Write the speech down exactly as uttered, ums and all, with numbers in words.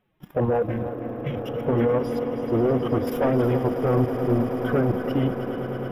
eleven, for yours, the world was finally opened in twenty